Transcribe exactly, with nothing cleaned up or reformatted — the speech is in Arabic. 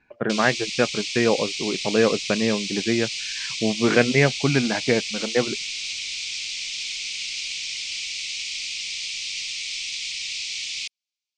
معايا جنسيه فرنسيه وأس- وايطاليه واسبانيه وانجليزيه، ومغنيه بكل اللهجات، مغنيه بال...